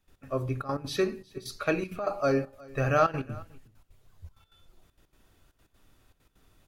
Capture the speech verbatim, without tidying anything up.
of the council is Khalifa al-Dhahrani.